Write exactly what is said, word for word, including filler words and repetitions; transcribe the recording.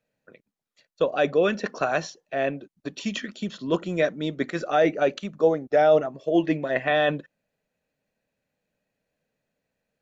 So I go into class and the teacher keeps looking at me because I, I keep going down. I'm holding my hand.